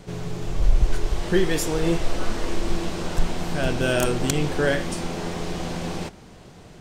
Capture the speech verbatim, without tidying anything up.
Previously had uh, the incorrect